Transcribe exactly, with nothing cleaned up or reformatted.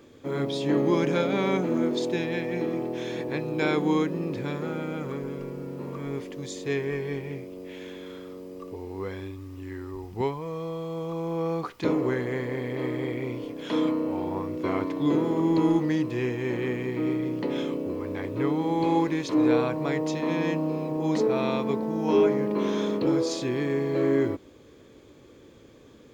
Perhaps you would have stayed, and I wouldn't have to say, when you walked away on that gloomy day, when I noticed that my temples have acquired a sip.